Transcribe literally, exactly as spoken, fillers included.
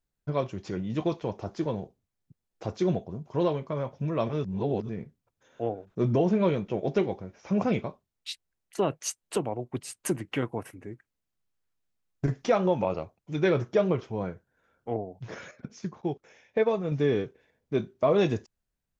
해가지고 제가 이것저것 다 찍어 넣, 다 찍어 먹거든. 그러다 보니까 그냥 국물 라면을 넣어거든. 어. 너 생각엔 좀 어떨 것 같아? 아, 상상이가? 진짜, 진짜 맛없고 진짜 느끼할 것 같은데? 느끼한 건 맞아. 근데 내가 느끼한 걸 좋아해. 어. 그래가지고 해봤는데, 근데 라면에 이제